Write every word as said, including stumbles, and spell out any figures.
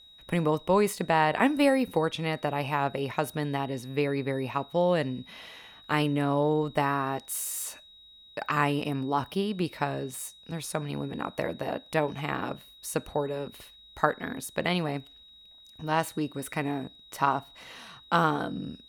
putting both boys to bed. I'm very fortunate that I have a husband that is very, very helpful. And I know that I am lucky because there's so many women out there that don't have supportive partners. But anyway, last week was kind of tough. Um,